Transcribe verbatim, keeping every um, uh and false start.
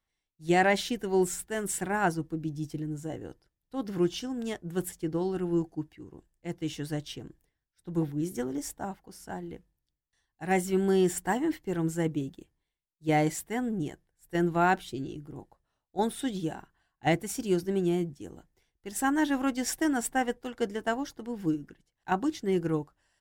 Я рассчитывал, Стэн сразу победителя назовет. Тот вручил мне двадцатидолларовую купюру. Это еще зачем? Чтобы вы сделали ставку, Салли. Разве мы ставим в первом забеге? Я и Стэн нет. Стэн вообще не игрок. Он судья, а это серьезно меняет дело. Персонажи вроде Стэна ставят только для того, чтобы выиграть. Обычный игрок